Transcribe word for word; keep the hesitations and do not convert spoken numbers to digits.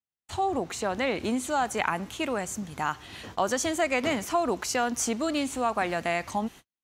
서울 옥션을 인수하지 않기로 했습니다. 어제 신세계는 서울 옥션 지분 인수와 관련해 검